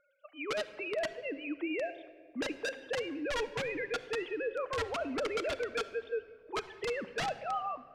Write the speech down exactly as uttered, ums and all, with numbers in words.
U S P S and U P S make the same no-brainer decision as over one million other businesses with Stamps dot com.